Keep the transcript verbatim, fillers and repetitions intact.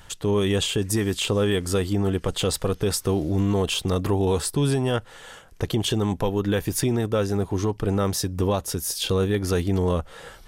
што яшчэ дзевяць чалавек загінулі падчас пратэстаў у ноч на другога студзеня. Такім чынам, паводле афіцыйных дадзеных, ужо прынамсі дваццаць чалавек загінула